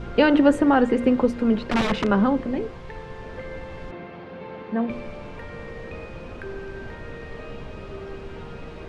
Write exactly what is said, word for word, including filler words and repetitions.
E onde você mora, vocês têm costume de tomar chimarrão também? Não?